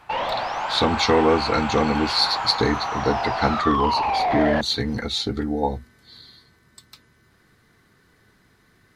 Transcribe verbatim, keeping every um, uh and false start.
Some scholars and journalists state that the country was experiencing a civil war.